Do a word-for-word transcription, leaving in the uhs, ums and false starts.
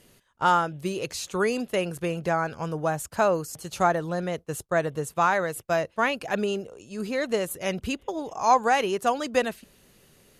um, the extreme things being done on the West Coast to try to limit the spread of this virus. But, Frank, I mean, you hear this, and people already, it's only been a few